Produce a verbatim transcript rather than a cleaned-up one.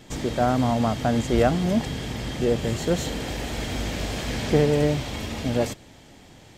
Kita mau makan siang nih di Efesus. Oke, enggak